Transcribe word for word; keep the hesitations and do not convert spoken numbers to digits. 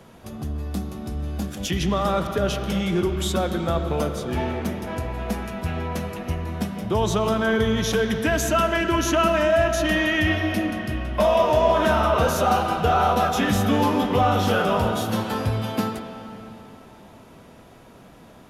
V čižmách ťažkých ruksak na pleci, do zelenej ríše, kde sa mi duša liečí. O vôňa lesa dáva čistú bláženosť,